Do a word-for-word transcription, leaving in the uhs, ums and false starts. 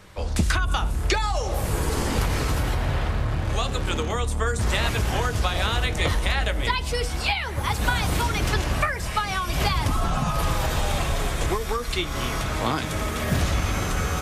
Cover, go! Welcome to the world's first Davenport Bionic Academy. I choose you as my opponent for the first Bionic Battle. We're working you. Fine.